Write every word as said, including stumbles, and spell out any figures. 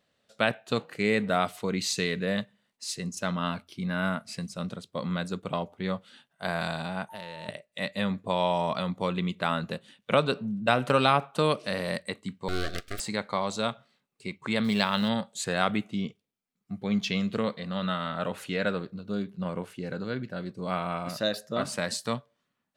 Aspetto che da fuorisede, senza macchina, senza un traspo un mezzo proprio, ehm, è è è un po' è un po' limitante. Però d d'altro lato è è tipo la classica cosa che qui a Milano, se abiti un po' in centro e non a Roffiera, dove da dove no, Roffiera, dove abitavi tu? A A Sesto? a Sesto?